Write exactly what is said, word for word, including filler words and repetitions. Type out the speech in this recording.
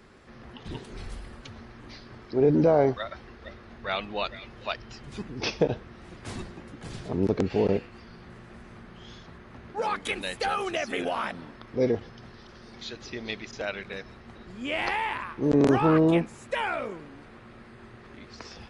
We didn't die. Ra round one, fight. I'm looking for it. Rock and stone, everyone! Later. We should see you maybe Saturday. Yeah! Mm-hmm. Rock and stone!